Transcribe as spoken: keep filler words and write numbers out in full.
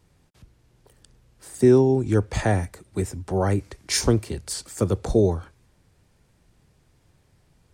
Fill your pack with bright trinkets for the poor.